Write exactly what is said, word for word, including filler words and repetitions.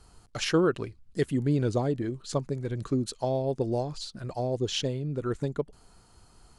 Assuredly, if you mean as I do, something that includes all the loss and all the shame that are thinkable.